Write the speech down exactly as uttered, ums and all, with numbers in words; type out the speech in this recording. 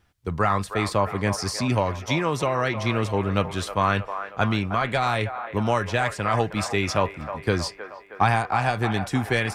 The Browns face off against the Seahawks. Geno's all right. Geno's holding up just fine. I mean, my guy, Lamar Jackson, I hope he stays healthy because I, ha- I have him in two fantasy